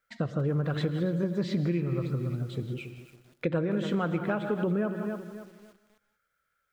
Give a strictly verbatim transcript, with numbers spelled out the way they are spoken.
Αυτά τα δύο μεταξύ τους, δεν, δεν, δεν συγκρίνονται αυτά τα δύο μεταξύ τους. Και τα δύο είναι σημαντικά στον τομέα